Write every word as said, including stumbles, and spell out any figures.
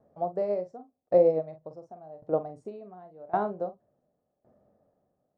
de eso, eh, mi esposo se me desploma encima llorando.